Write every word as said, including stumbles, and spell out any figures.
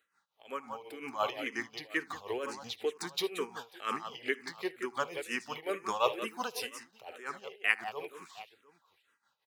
আমার নতুন বাড়ি ইলেকট্রিকের ঘরোয়া জিনিসপত্রের জন্য আমি ইলেকট্রিকের দোকানে যে পরিমাণ দরাদরি করেছি তাতে আমি একদম খুশি।